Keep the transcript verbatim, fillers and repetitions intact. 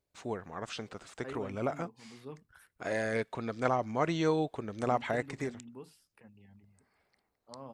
فور، معرفش انت تفتكره ايوه ولا لأ. نينتندو بالظبط. آه كنا بنلعب ماريو، كنا بنلعب حاجات نينتندو كتير. كان بص كان يعني اه